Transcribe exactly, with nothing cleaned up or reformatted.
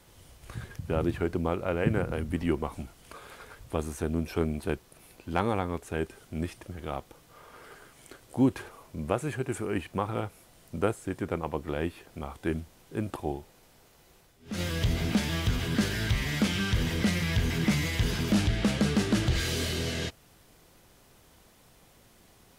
werde ich heute mal alleine ein Video machen, was es ja nun schon seit langer, langer Zeit nicht mehr gab. Gut, was ich heute für euch mache, das seht ihr dann aber gleich nach dem Intro.